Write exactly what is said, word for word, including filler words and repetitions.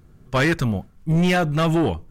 Поэтому ни одного